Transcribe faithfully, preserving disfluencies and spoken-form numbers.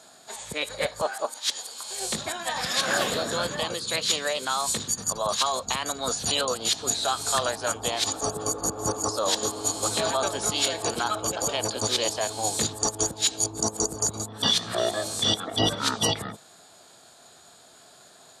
We'll do a demonstration right now about how animals feel when you put shock collars on them. So, what you're about to see is not attempt to do this at home.